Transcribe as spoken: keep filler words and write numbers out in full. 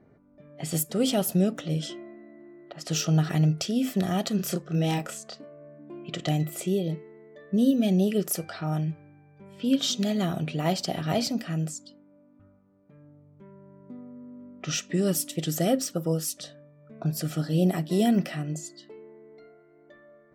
Es ist durchaus möglich, dass du schon nach einem tiefen Atemzug bemerkst, wie du dein Ziel, nie mehr Nägel zu kauen, viel schneller und leichter erreichen kannst. Du spürst, wie du selbstbewusst und souverän agieren kannst.